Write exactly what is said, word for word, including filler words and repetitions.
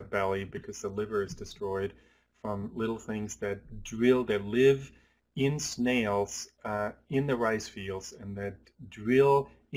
belly because the liver is destroyed from little things that drill, that live in snails uh, in the rice fields and that drill